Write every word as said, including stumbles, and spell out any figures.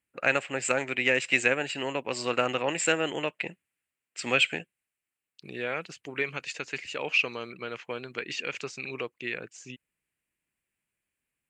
einer von euch sagen würde: „Ja, ich gehe selber nicht in Urlaub, also soll der andere auch nicht selber in Urlaub gehen?“ Zum Beispiel? Ja, das Problem hatte ich tatsächlich auch schon mal mit meiner Freundin, weil ich öfters in Urlaub gehe als sie.